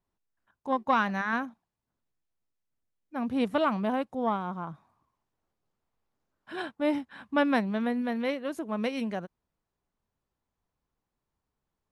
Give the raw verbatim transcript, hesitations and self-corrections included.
กลัวกว่านะหนังผีฝรั่งไม่ค่อยกลัวค่ะไม่มันเหมือนมันมันมันไม่รู้สึกมันไม่อินกับ